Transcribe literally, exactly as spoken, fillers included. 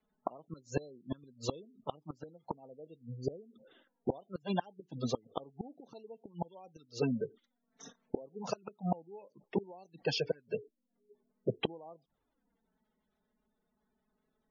عرفنا ازاي نعمل الديزاين، عرفنا ازاي نحكم على جوده الديزاين، وعرفنا ازاي نعدل في الديزاين. ارجوكم خلي بالكم من موضوع عدل الديزاين ده، وارجوكم خلي بالكم من موضوع طول وعرض الكشافات ده، الطول والعرض